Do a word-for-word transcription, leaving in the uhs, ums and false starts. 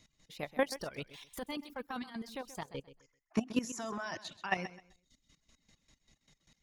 share her story. So thank you for coming on the show, Sally. Thank you so much. I